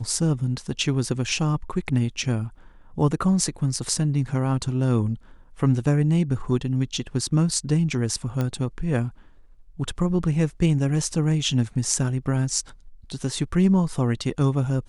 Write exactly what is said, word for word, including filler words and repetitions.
servant that she was of a sharp, quick nature, or the consequence of sending her out alone from the very neighbourhood in which it was most dangerous for her to appear, would probably have been the restoration of Miss Sally Brass to the supreme authority over her